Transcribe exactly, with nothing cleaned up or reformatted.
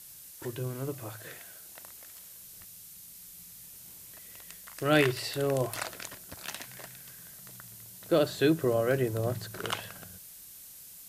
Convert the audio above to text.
We'll do another pack. Right, so got a super already though, that's good.